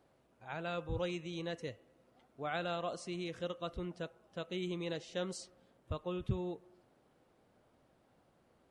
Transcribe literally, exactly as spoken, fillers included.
على بريذينته وعلى رأسه خرقة تقيه من الشمس، فقلت